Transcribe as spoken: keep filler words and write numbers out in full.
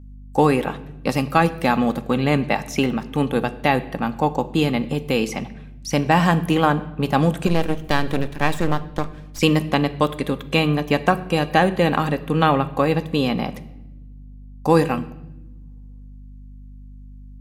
Koira ja sen kaikkea muuta kuin lempeät silmät tuntuivat täyttävän koko pienen eteisen, sen vähän tilan, mitä mutkille ryttääntynyt räsymatto, sinne tänne potkitut kengät ja takkeja täyteen ahdettu naulakko eivät vieneet. Koiran